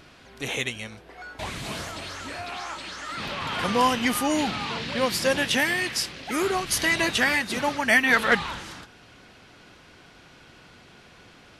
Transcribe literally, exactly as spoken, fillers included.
They're hitting him. Come on, you fool! You don't stand a chance! You don't stand a chance! You don't want any of it!